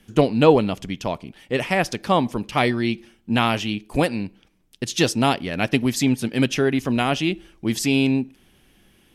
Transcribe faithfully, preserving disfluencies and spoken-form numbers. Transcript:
don't know enough to be talking. It has to come from Tyreek, Najee, Quentin. It's just not yet. And I think we've seen some immaturity from Najee. We've seen